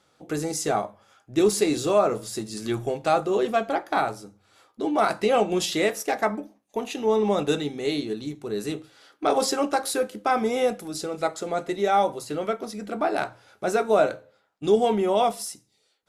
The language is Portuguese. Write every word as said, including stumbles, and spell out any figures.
O presencial. Deu seis horas, você desliga o computador e vai para casa. Tem alguns chefes que acabam continuando mandando e-mail ali, por exemplo, mas você não está com seu equipamento, você não está com seu material, você não vai conseguir trabalhar. Mas agora, no home office,